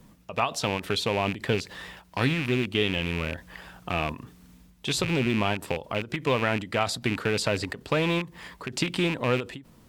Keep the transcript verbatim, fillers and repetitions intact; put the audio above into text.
about someone for so long, because are you really getting anywhere? Um, just something to be mindful. Are the people around you gossiping, criticizing, complaining, critiquing, or are the people